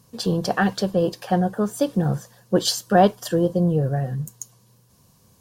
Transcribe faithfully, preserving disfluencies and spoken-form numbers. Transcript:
protein to activate chemical signals which spread through the neuron.